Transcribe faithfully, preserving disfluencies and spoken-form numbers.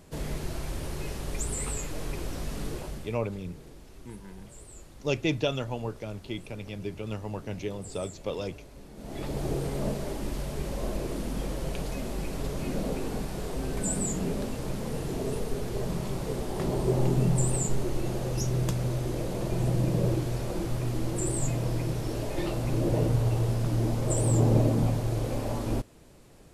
You know what I mean? Mm-hmm. Like, they've done their homework on Cade Cunningham, they've done their homework on Jalen Suggs, but, like...